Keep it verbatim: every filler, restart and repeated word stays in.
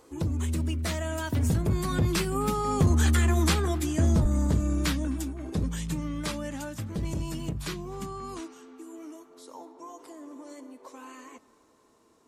You'll be better off in someone new. I don't wanna be alone. You know it hurts me too. You look so broken when you cry.